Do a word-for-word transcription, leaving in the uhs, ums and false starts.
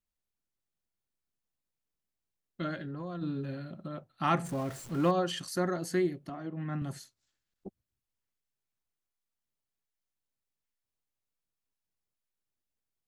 آه، اللي هو ال- آه، عارفه عارفه اللي هو الشخصية الرئيسية بتاع ايرون مان نفسه.